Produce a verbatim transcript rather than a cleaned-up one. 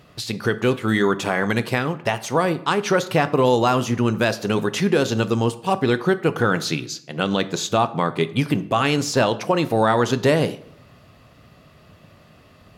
In crypto through your retirement account? That's right. iTrust Capital allows you to invest in over two dozen of the most popular cryptocurrencies. And unlike the stock market, you can buy and sell twenty-four hours a day.